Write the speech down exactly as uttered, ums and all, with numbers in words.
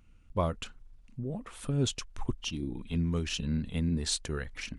But what first put you in motion in this direction?